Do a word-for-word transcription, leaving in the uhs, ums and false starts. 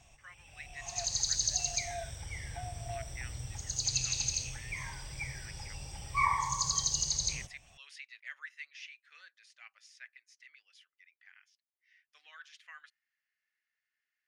Nancy Pelosi did everything she could to stop a second stimulus from getting passed. The largest pharmaceutical